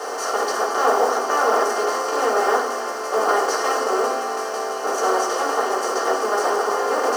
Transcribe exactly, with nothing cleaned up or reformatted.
Es konnte auch, aber es geht vielmehr um ein Treffen, und zwar das Kämpferherzen-Treffen, was ein Community